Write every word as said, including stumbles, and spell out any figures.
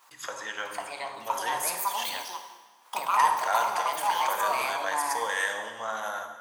que fazia já algumas vezes, tinha tentado também, preparando, né? Mas, pô, é uma...